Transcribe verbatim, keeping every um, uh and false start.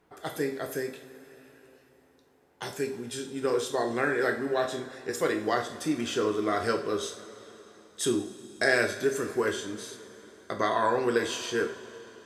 I think I think I think we just, you know, it's about learning. Like we're watching, it's funny, watching T V shows a lot help us to ask different questions about our own relationship